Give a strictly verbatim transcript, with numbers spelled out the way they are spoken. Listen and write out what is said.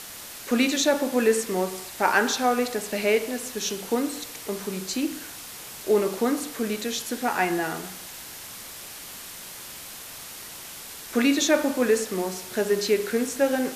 Politischer Populismus veranschaulicht das Verhältnis zwischen Kunst und Politik, ohne Kunst politisch zu vereinnahmen. Politischer Populismus präsentiert Künstlerinnen